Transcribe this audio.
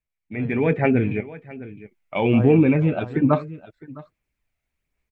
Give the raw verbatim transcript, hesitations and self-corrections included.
من دلوقتي هنزل الجيم، او بوم نازل ألفين ضغط.